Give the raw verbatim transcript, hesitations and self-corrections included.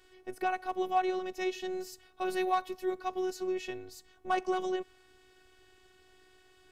It's got a couple of audio limitations. Jose walked you through a couple of solutions. Mic level in